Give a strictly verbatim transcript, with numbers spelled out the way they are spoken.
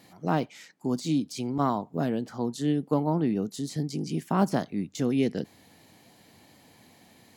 赖国际经贸、外人投资、观光旅游支撑经济发展与就业的